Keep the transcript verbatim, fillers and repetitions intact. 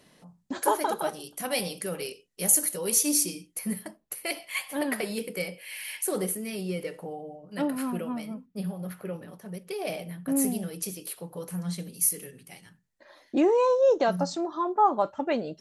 カフェとかに食べに行くより安くて美味しいしってなって、なんかうん。家で、そうですね、家でこう、なんかうんうん袋麺、うんうん。日本の袋麺を食べて、なんか次のうん。一時帰国を楽しみにするみたいな。ユーエーイー でうん。私もハンバーガー食べに行